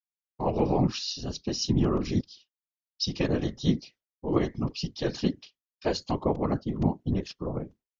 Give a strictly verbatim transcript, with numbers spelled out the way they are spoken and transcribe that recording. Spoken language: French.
En revanche, ses aspects sémiologiques, psychanalytiques ou ethnopsychiatriques restent encore relativement inexplorés.